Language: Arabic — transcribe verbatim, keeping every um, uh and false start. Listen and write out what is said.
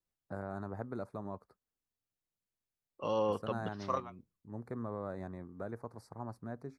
آه، انا بحب الافلام اكتر. اه، بس طب انا بتتفرج يعني على... ممكن ما بقى يعني بقالي فتره الصراحه ما سمعتش.